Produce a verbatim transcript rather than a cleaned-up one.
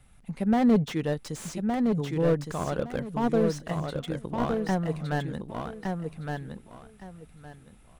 and commanded Judah to seek the Lord God of their fathers, and to do the law and the commandment, and the commandment, and the commandment.